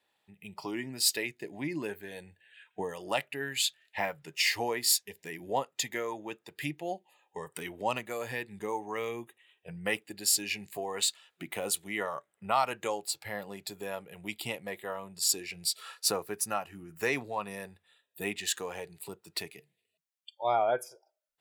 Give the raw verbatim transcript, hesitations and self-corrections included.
including the state that we live in, where electors have the choice if they want to go with the people or if they want to go ahead and go rogue and make the decision for us, because we are not adults apparently to them and we can't make our own decisions. So if it's not who they want in, they just go ahead and flip the ticket. Wow, that's